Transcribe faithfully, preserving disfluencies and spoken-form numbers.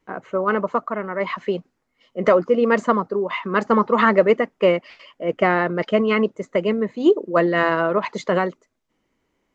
وانا بفكر انا رايحه فين. انت قلت لي مرسى مطروح، مرسى مطروح عجبتك كمكان يعني بتستجم فيه ولا رحت اشتغلت؟